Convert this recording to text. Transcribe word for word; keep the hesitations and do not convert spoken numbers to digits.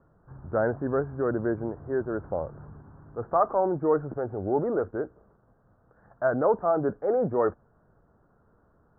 Dynasty versus Joy Division, here's the response. The Stockholm Joy suspension will be lifted. At no time did any Joy